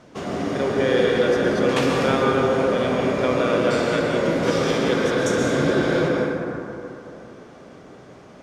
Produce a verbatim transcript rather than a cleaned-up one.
Creo que la selección lo ha mostrado, los compañeros han mostrado la, la, la actitud que